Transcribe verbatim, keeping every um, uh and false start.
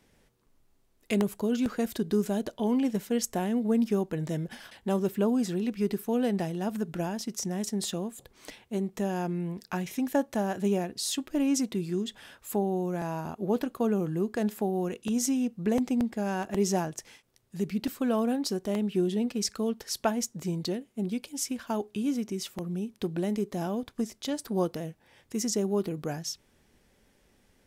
And of course you have to do that only the first time when you open them. Now the flow is really beautiful and I love the brush, it's nice and soft, and um, I think that uh, they are super easy to use for uh, watercolor look and for easy blending uh, results. The beautiful orange that I am using is called Spiced Ginger, and you can see how easy it is for me to blend it out with just water. This is a water brush.